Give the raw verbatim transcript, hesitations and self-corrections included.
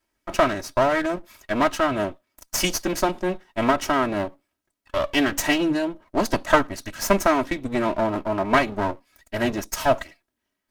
Am I trying to inspire them? Am I trying to teach them something? Am I trying to uh, entertain them? What's the purpose? Because sometimes people get on, on, a, on a mic, bro, and they just talking.